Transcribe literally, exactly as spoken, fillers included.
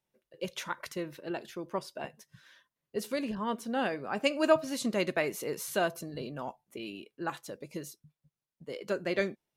attractive electoral prospect. It's really hard to know. I think with opposition day debates, it's certainly not the latter, because they don't